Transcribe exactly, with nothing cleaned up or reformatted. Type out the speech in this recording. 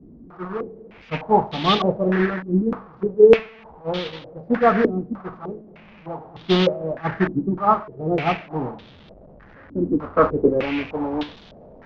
सबको समान अवसर मिलना चाहिए, किसी का भी आर्थिक उसके आर्थिक हितों का घात नहीं है।